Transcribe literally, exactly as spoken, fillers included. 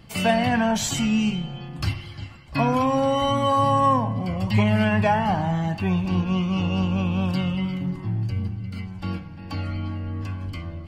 Fantasy, oh, can I dream?